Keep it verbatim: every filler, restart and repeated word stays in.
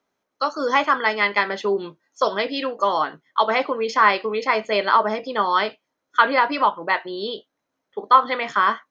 ก็คือให้ทำรายงานการประชุมส่งให้พี่ดูก่อนเอาไปให้คุณวิชัยคุณวิชัยเซ็นแล้วเอาไปให้พี่น้อยคราวที่แล้วพี่บอกหนูแบบนี้ถูกต้องใช่ไหมคะ